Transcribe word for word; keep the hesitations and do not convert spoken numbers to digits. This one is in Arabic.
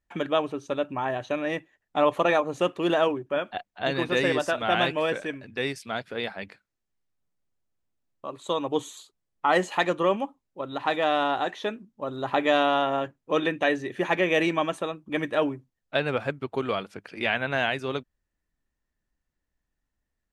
استحمل بقى مسلسلات معايا، عشان أنا ايه، انا بتفرج على مسلسلات طويله قوي، فاهم؟ ممكن انا مسلسل يبقى دايس ثمان معاك في مواسم. دايس معاك في اي حاجه. خلصانه. بص، عايز حاجه دراما ولا حاجه اكشن ولا حاجه؟ قول لي انت عايز ايه. في حاجه جريمه مثلا جامد قوي. انا بحب كله على فكره، يعني انا عايز اقول لك